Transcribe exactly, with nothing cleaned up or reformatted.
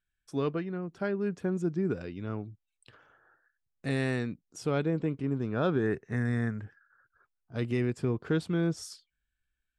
slow, but you know, Ty Lue tends to do that, you know. And so I didn't think anything of it, and I gave it till Christmas.